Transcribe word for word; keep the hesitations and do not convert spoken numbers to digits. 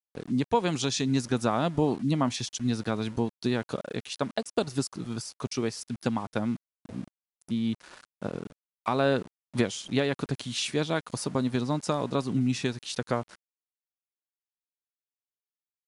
Nie powiem, że się nie zgadzałem, bo nie mam się z czym nie zgadzać, bo ty jako jakiś tam ekspert wyskoczyłeś z tym tematem, i, ale wiesz, ja jako taki świeżak, osoba niewiedząca, od razu u mnie się jakaś taka